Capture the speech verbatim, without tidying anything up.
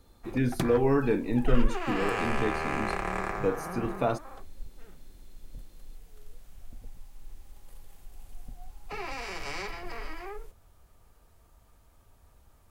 It is slower than intramuscular injections, but still fast.